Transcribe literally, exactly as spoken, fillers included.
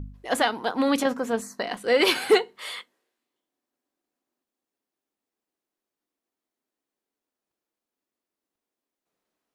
O sea, mu- muchas cosas feas.